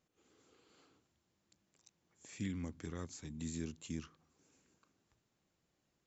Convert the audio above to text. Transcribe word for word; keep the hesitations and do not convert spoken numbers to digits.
фильм операция дезертир